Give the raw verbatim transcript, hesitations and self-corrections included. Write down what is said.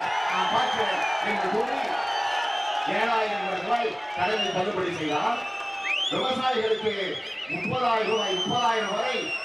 நான் பார்க்கிறேன் என்று கூறி ஏழாயிரம் ரூபாய் கடனில் தள்ளுபடி செய்தார். விவசாயிகளுக்கு முப்பதாயிரம் ரூபாய் முப்பதாயிரம் வரை